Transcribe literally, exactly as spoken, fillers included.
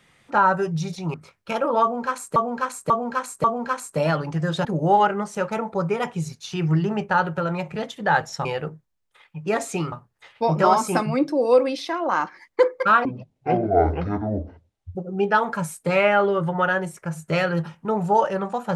de dinheiro. Quero logo um castelo, um castelo, um castelo, um castelo, entendeu? Já o ouro, não sei, eu quero um poder aquisitivo limitado pela minha criatividade, só dinheiro. E assim, Pô, então assim, nossa, muito ouro, Ixalá. ai, Olá, quero me dá um castelo, eu vou morar nesse castelo, não vou, eu não vou fazer